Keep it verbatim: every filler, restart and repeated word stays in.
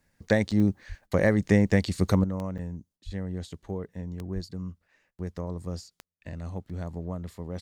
Thank you for everything. Thank you for coming on and sharing your support and your wisdom with all of us. And I hope you have a wonderful rest